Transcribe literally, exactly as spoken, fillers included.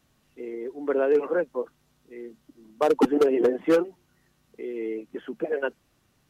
eh, un verdadero récord. Eh, barcos de una dimensión eh, que superan a